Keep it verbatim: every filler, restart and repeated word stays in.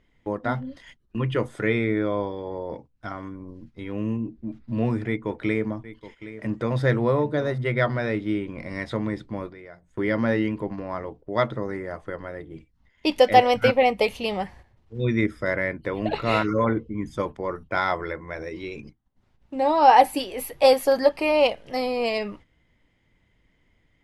Bogotá, Ujú. mucho frío, am, y un muy rico clima. Entonces, luego que de- llegué a Medellín, en esos mismos días, fui a Medellín como a los cuatro días, fui a Medellín. Y totalmente Era diferente el clima. muy diferente, un calor insoportable en Medellín. No, así es, eso es lo que eh,